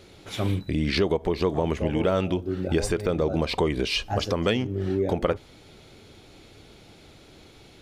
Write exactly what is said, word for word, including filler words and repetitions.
E jogo após jogo vamos melhorando e acertando algumas coisas, mas também com